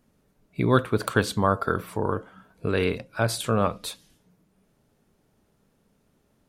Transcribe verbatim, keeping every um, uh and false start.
He worked with Chris Marker for Les Astronautes.